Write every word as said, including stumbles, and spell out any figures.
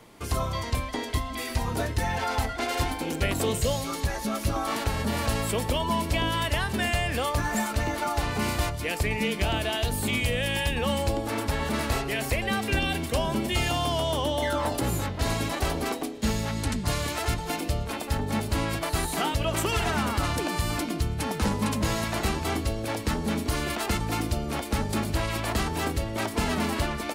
Tus besos son, son como caramelos, te hacen llegar al cielo, te hacen hablar con Dios.